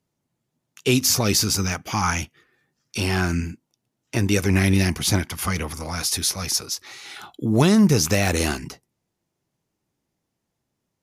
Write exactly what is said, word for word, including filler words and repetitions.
eight slices of that pie and and the other ninety-nine percent have to fight over the last two slices. When does that end?